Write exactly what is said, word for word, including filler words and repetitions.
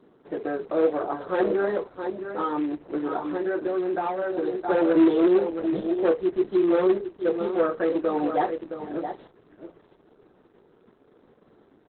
that there's over a hundred, um, was it a hundred billion dollars that is still remaining for P P P loans, so people are afraid to go and get.